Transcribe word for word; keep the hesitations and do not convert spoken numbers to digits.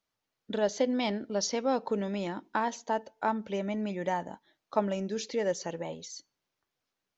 Recentment la seva economia ha estat àmpliament millorada, com la indústria de serveis.